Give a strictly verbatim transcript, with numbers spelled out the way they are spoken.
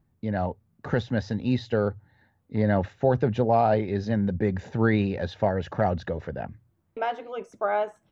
you know, Christmas and Easter, you know, Fourth of July is in the big three as far as crowds go for them. Magical Express,